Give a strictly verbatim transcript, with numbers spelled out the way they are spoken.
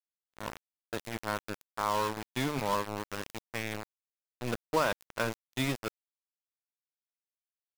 uh, that you have this power. We do marvel that you came in the flesh as Jesus